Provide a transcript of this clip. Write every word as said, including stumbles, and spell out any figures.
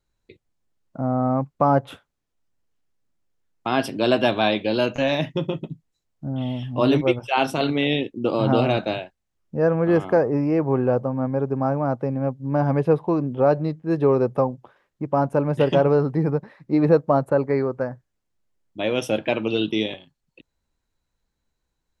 आ, पाँच। पांच गलत है भाई, गलत है। आ, मुझे ओलंपिक पता। चार साल में दो- हाँ दोहराता है। यार, मुझे इसका हाँ। ये भूल जाता हूँ मैं, मेरे दिमाग में आता ही नहीं। मैं मैं हमेशा उसको राजनीति से जोड़ देता हूँ कि पाँच साल में सरकार बदलती है, तो ये भी शायद पाँच साल का ही होता है। भाई वो सरकार बदलती है।